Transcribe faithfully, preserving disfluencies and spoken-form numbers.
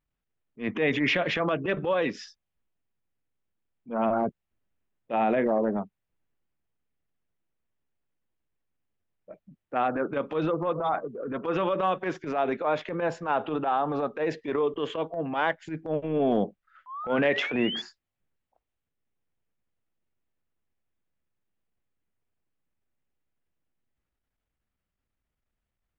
Entende? Cha- Chama The Boys. Ah, tá, legal, legal. Tá, de- depois eu vou dar, depois eu vou dar uma pesquisada, que eu acho que a minha assinatura da Amazon até expirou, eu tô só com o Max e com o, com o Netflix.